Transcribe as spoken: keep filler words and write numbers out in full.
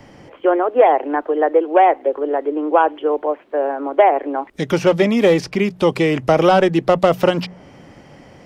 odierna, quella del web, quella del linguaggio postmoderno. Ecco, su Avvenire è scritto che il parlare di Papa Francesco